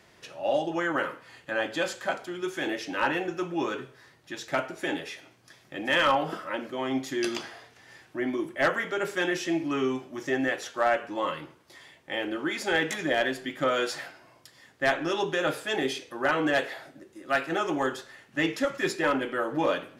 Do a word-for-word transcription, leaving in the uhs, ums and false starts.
all the way around. And I just cut through the finish, not into the wood, just cut the finish. And now I'm going to remove every bit of finishing glue within that scribed line. And the reason I do that is because that little bit of finish around that, like in other words, they took this down to bare wood,